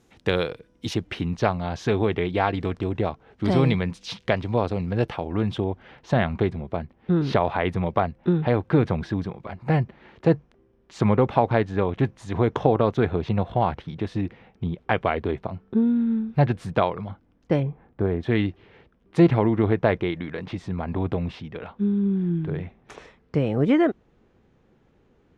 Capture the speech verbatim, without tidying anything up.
的一些屏障啊，社会的压力都丢掉。比如说你们感情不好的时候，你们在讨论说赡养费怎么办、嗯、小孩怎么办、嗯、还有各种事物怎么办，但在什么都抛开之后，就只会扣到最核心的话题，就是你爱不爱对方，嗯，那就知道了嘛。对对，所以这条路就会带给旅人其实蛮多东西的啦。嗯，对对，我觉得